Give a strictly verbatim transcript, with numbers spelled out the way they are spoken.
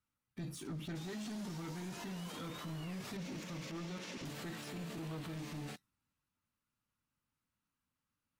Its observation probabilities are computed if a product of fixed probabilities.